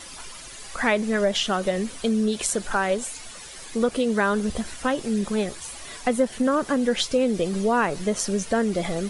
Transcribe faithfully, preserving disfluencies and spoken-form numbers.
cried Vereshchagin in meek surprise, looking round with a frightened glance, as if not understanding why this was done to him.